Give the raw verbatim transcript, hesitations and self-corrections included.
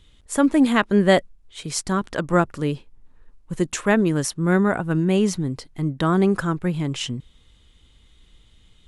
Something happened that... She stopped abruptly, with a tremulous murmur of amazement and dawning comprehension.